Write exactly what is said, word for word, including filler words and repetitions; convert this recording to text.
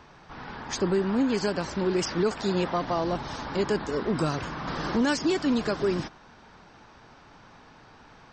Чтобы мы не задохнулись, в легкие не попало этот угар. У нас нету никакой инфекции.